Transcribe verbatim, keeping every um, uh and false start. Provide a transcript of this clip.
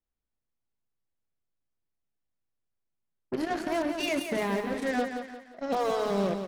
我觉得很有意思呀，就是呃，